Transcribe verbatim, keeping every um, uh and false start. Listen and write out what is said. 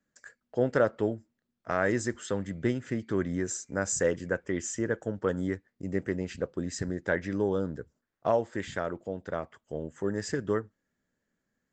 contratou a execução de benfeitorias na sede da terceira Companhia Independente da Polícia Militar de Loanda. Ao fechar o contrato com o fornecedor,